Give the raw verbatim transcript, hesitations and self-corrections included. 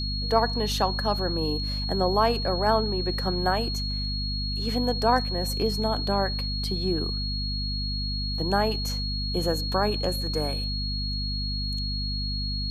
Darkness shall cover me, and the light around me become night. Even the darkness is not dark to you. The night is as bright as the day.